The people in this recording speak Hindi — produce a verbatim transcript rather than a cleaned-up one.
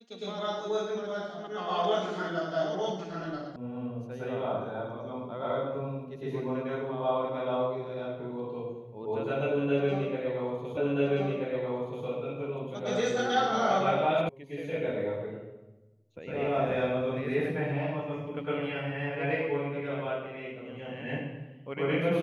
के बाद वो अपने पावर दिखाने लगता है, रोब दिखाने लगता है। सही बात है यार, मतलब अगर तुम किसी बंदे को पावर में लाओगे तो यार फिर वो तो वो ज्यादा गुंडागर्दी नहीं करेगा, वो सोशल गुंडागर्दी नहीं करेगा, वो तो स्वतंत्र रूप से देश का क्या भला किससे करेगा फिर। सही बात है यार, मतलब देश में है मतलब कुछ कमियां हैं, हर एक पॉलिटिकल पार्टी में कमियां हैं और